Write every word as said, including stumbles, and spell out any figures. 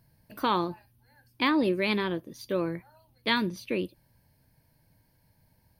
A call. Allie ran out of the store, down the street.